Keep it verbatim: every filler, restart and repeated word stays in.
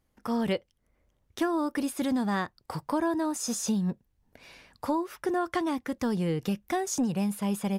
コール。今日お送りするのは心の指針。幸福の科学という月刊誌に連載され